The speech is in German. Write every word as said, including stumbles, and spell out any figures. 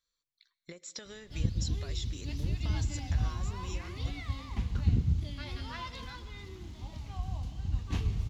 Letztere werden zum Beispiel in Mofas, Rasenmähern und